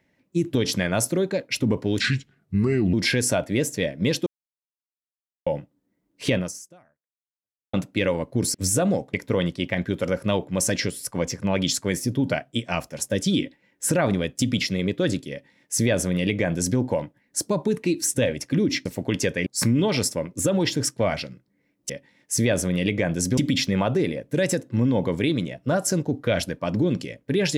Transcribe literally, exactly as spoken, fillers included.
и точная настройка, чтобы получить наилучшее соответствие между Хеннес Старк, первого курса в замок электроники и компьютерных наук Массачусетского технологического института и автор статьи, сравнивает типичные методики связывания лиганды с белком с попыткой вставить ключ факультета с множеством замочных скважин. Связывание лиганды с белком типичные модели тратят много времени на оценку каждой подгонки, прежде